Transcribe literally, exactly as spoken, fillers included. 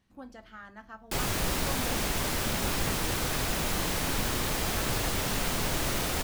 ควรจะทานนะคะเพราะว่า